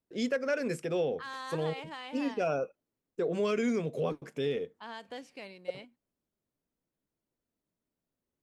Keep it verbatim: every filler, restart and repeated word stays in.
言いたくなるんですけど、その、ああ、はいはいはい。いいかって思われるのも怖くて、ああ、確かにね。